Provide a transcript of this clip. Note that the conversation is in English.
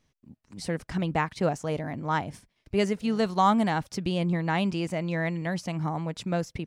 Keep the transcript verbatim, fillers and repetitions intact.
sort of coming back to us later in life. Because if you live long enough to be in your nineties and you're in a nursing home, which most people